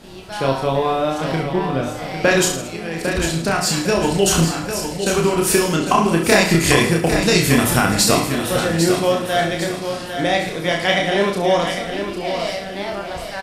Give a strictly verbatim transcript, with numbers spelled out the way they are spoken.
Geldt wel uh, kunnen proeven. Bij de, bij de presentatie wel wat losgemaakt. Ze hebben door de film een andere kijk gekregen op het leven in Afghanistan. Zoals je nu hoort, eigenlijk, merk, ja, krijg ik alleen maar te horen.